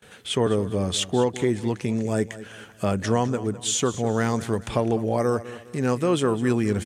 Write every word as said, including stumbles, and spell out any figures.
sort of uh, squirrel cage looking like a drum that would circle around through a puddle of water. You know, those are really ineffective.